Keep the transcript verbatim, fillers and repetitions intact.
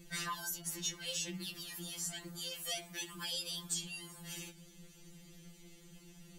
Housing situation, maybe if you've been waiting to